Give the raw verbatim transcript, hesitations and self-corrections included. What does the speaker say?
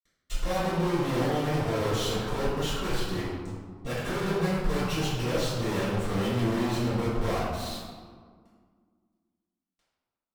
Probably the only horse in Corpus Christi that could have been purchased just then for any reasonable price.